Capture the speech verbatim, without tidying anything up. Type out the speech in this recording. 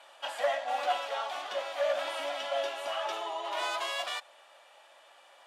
Segura que aún te quiero sin pensar.